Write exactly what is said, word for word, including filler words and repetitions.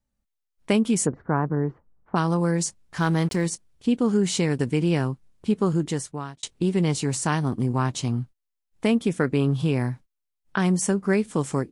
Thank you subscribers, followers, commenters, people who share the video, people who just watch, even as you're silently watching. Thank you for being here. I'm so grateful for